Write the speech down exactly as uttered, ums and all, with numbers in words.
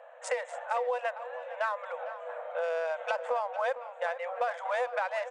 اساس اولا نعملوا بلاتفورم ويب يعني باج ويب على